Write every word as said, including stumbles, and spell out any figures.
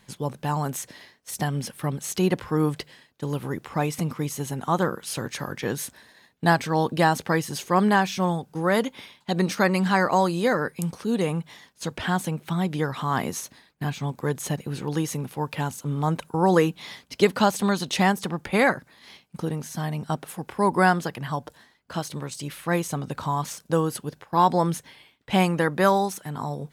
while the balance stems from state-approved delivery price increases and other surcharges. Natural gas prices from National Grid have been trending higher all year, including surpassing five-year highs. National Grid said it was releasing the forecast a month early to give customers a chance to prepare, including signing up for programs that can help customers defray some of the costs, those with problems paying their bills, and all